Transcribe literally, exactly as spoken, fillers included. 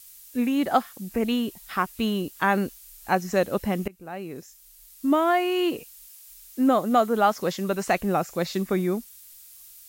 lead a very happy and, as you said, authentic lives. My, no, not the last question, but the second last question for you.